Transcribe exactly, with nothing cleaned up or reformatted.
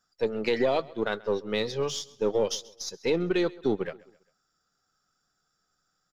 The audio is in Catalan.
tingué lloc durant els mesos d'agost, setembre i octubre.